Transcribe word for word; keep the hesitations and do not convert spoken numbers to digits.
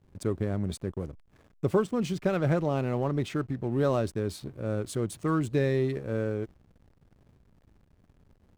it's okay. I'm going to stick with them. The first one's just kind of a headline, and I want to make sure people realize this. Uh, so it's Thursday, uh,